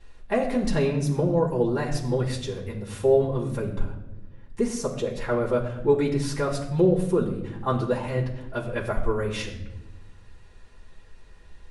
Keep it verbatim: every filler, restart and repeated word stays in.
Air contains more or less moisture in the form of vapour. This subject, however, will be discussed more fully under the head of evaporation.